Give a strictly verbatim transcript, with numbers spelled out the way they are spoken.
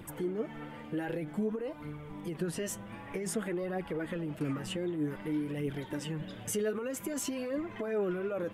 intestino, la recubre y entonces eso genera que baje la inflamación y, y la irritación. Si las molestias siguen, puede volverlo a retomar